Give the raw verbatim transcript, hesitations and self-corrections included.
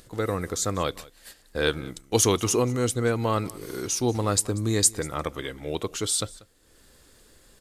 kun Veronika sanoit, osoitus on myös nimenomaan suomalaisten miesten arvojen muutoksessa.